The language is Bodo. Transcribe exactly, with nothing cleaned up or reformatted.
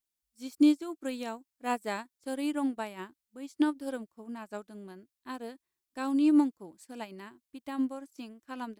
जिस्निजौ ब्रैआव राजा चरैरंगबाया बैष्णव धोरोमखौ नाजावदोंमोन आरो गावनि मुंखौ सोलायना पीताम्बर सिंह खालामदोंमोन।